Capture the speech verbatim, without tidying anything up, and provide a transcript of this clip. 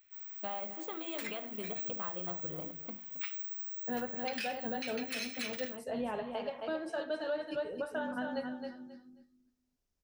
فالسوشيال ميديا بجد ضحكت علينا كلنا. انا بتخيل بقى كمان لو انت مثلا عايزه تسالي على حاجه، احنا بنسال بقى دلوقتي مثلا عن النت.